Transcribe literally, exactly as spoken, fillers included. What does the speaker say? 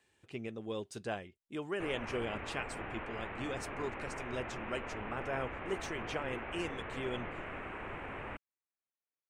in the world today. You'll really enjoy our chats with people like U S broadcasting legend Rachel Maddow, literary giant Ian McEwan,